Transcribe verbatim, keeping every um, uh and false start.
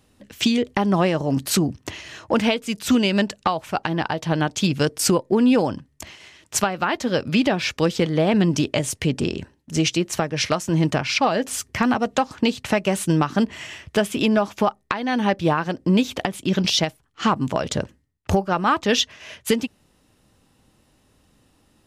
viel Erneuerung zu und hält sie zunehmend auch für eine Alternative zur Union. Zwei weitere Widersprüche lähmen die S P D. Sie steht zwar geschlossen hinter Scholz, kann aber doch nicht vergessen machen, dass sie ihn noch vor eineinhalb Jahren nicht als ihren Chef haben wollte. Programmatisch sind die